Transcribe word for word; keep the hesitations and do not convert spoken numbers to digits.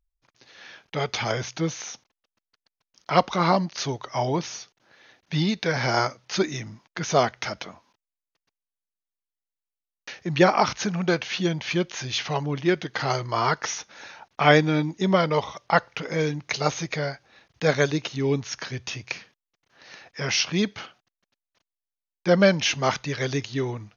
Dort heißt es: Abraham zog aus, wie der Herr zu ihm gesagt hatte. Im Jahr achtzehnhundertvierundvierzig formulierte Karl Marx einen immer noch aktuellen Klassiker der Religionskritik. Er schrieb: Der Mensch macht die Religion,